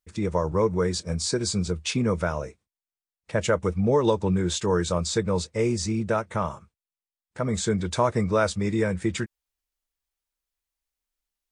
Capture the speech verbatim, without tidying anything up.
safety of our roadways and citizens of Chino Valley. Catch up with more local news stories on signals A Z dot com. Coming soon to Talking Glass Media and featured